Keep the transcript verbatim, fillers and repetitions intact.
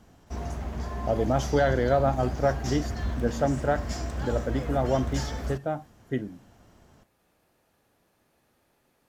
Además fue agregada al tracklist del soundtrack de la película One Piece Z Film.